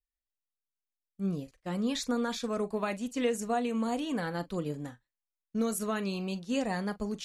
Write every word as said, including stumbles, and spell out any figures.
Нет, конечно, нашего руководителя звали Марина Анатольевна, но звание Мегеры она получила